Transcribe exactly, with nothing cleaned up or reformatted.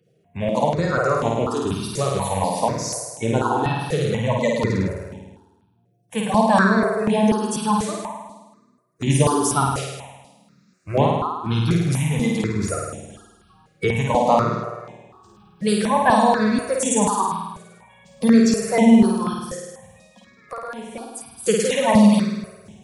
Mon grand-père adore raconter des histoires de son enfance, et ma grand-mère fait les meilleurs gâteaux du monde. Tes grands-parents ont combien de petits-enfants? Ils en ont cinq. Moi, mes deux cousines et mes deux cousins. Et tes grands-parents? Mes grands-parents ont huit petits-enfants. On est une famille nombreuse. Pendant les fêtes, c'est toujours animé.